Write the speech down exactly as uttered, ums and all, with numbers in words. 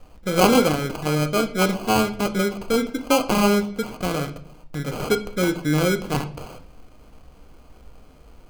The runaround, however, would have at least twenty-four hours to follow, and the ship made no path.